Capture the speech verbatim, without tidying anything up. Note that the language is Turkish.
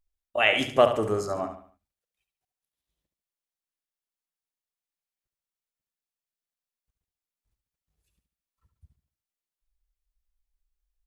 Vay, ilk patladığı zaman.